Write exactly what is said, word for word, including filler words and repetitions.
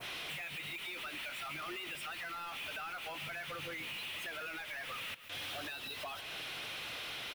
क्या बिजली की बंद करता मैं उन्हें दसा चाहना दाना पंप कराया करो कोई इसे गला ना कराया करो और